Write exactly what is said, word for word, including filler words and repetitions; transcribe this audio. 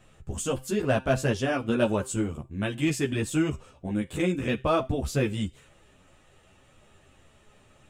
pour sortir la passagère de la voiture. Malgré ses blessures, on ne craindrait pas pour sa vie.